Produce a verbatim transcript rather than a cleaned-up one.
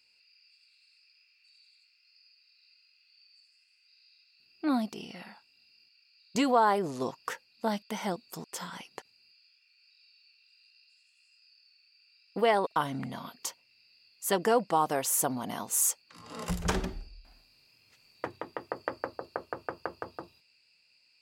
My dear, do I look like the helpful type? Well, I'm not. So go bother someone else.